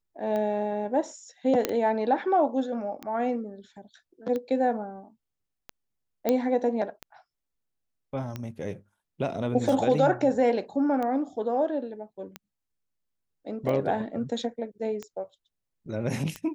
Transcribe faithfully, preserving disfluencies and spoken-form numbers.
آآ بس هي يعني لحمة وجزء م معيّن من الفرخ، غير كده ما أي حاجة تانية لأ. فاهمِك أيوه. لأ أنا وفي بالنسبة الخضار لي كذلك، هم نوعين خضار اللي باكلهم. أنت إيه برضه بقى؟ أنت شكلك دايس برضه. لا لا